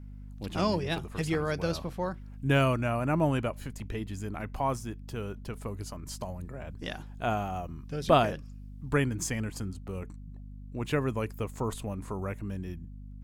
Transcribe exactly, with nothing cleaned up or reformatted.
Which oh yeah, have you read well. those before? No, no, and I'm only about fifty pages in. I paused it to to focus on Stalingrad. Yeah, um, those are but good. Brandon Sanderson's book, whichever like the first one for recommended